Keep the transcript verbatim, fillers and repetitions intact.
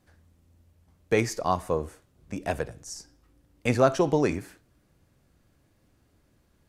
based off of the evidence. Intellectual belief